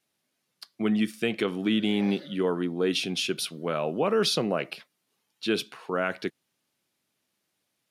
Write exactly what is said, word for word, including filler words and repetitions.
when you think of leading your relationships well, what are some like just practical